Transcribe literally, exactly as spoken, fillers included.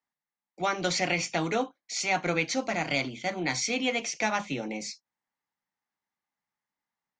Cuando se restauró, se aprovechó para realizar una serie de excavaciones.